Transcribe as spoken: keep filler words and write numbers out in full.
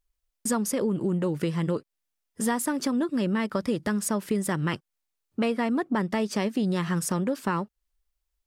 Dòng xe ùn ùn đổ về Hà Nội. Giá xăng trong nước ngày mai có thể tăng sau phiên giảm mạnh. Bé gái mất bàn tay trái vì nhà hàng xóm đốt pháo.